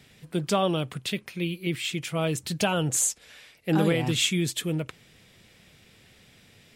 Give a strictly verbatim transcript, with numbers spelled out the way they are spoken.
Madonna, particularly if she tries to dance in the oh, way yeah. that she used to in the